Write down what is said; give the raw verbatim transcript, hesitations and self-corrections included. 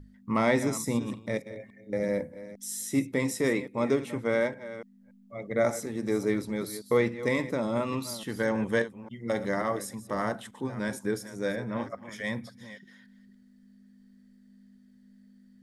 Mas, assim, é, é, se pense aí, quando eu tiver, com a graça de Deus, aí, os meus oitenta anos, tiver um velhinho legal e simpático, né? Se Deus quiser, não rabugento.